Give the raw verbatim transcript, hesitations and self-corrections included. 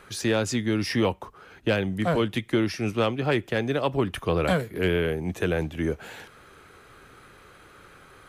Siyasi görüşü yok. Yani bir evet. politik görüşünüz var mı diyor. Hayır, kendini apolitik olarak evet. e, nitelendiriyor.